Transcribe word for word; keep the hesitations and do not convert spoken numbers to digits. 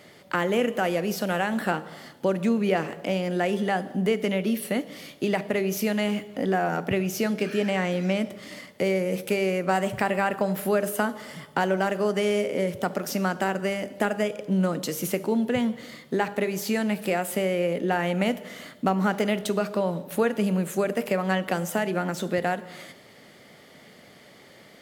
Alerta y aviso naranja por lluvias en la isla de Tenerife, y las previsiones, la previsión que tiene AEMET eh, es que va a descargar con fuerza a lo largo de esta próxima tarde, tarde-noche. Si se cumplen las previsiones que hace la AEMET, vamos a tener chubascos fuertes y muy fuertes que van a alcanzar y van a superar